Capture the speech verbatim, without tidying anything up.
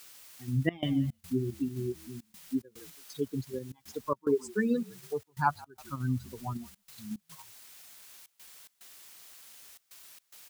and then you will be either taken to the next appropriate stream, or perhaps return to the one